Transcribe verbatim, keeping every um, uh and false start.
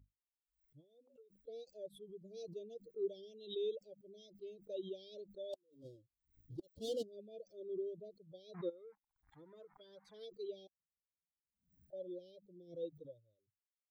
हम एकटा असुविधाजनक उड़ान लेल अपनाकेँ तैयार क' लेलहुँ। जखन हमर अनुरोधक बाद हमर पाछाँक यात्री पर लात मारैत रहल